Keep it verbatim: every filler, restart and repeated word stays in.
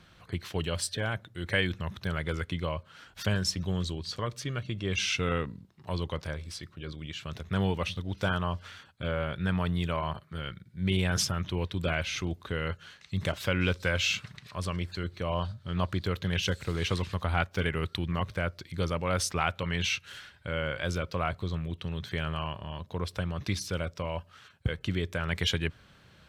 akik fogyasztják, ők eljutnak tényleg ezekig a fancy gonzót szalagcímekig, és azokat elhiszik, hogy az úgy is van. Tehát nem olvasnak utána, nem annyira mélyen szántó a tudásuk, inkább felületes az, amit ők a napi történésekről és azoknak a hátteréről tudnak. Tehát igazából ezt látom, és ezzel találkozom úton útfélen a, a korosztályban, tisztelet a kivételnek, és egyéb